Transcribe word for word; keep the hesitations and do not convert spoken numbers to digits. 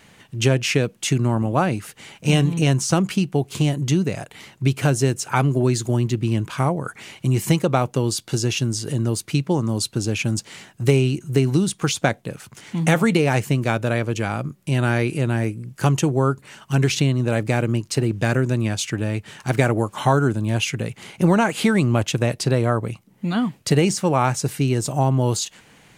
judgeship to normal life. And mm-hmm. and some people can't do that because it's, I'm always going to be in power. And you think about those positions and those people in those positions, they they lose perspective. Mm-hmm. Every day I thank God that I have a job, and I and I come to work understanding that I've got to make today better than yesterday. I've got to work harder than yesterday. And we're not hearing much of that today, are we? No. Today's philosophy is almost